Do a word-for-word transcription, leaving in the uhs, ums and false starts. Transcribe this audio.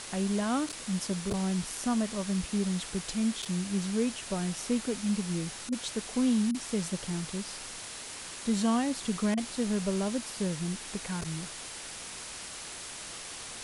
A last and sublime summit of impudence pretension is reached by a secret interview, which the Queen, says the Countess, desires to grant to her beloved servant, the Cardinal.